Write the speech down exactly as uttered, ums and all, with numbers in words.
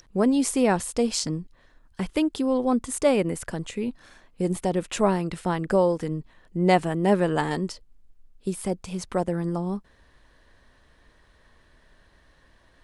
When you see our station, I think you will want to stay in this country instead of trying to find gold in Never Never Land," he said to his brother-in-law.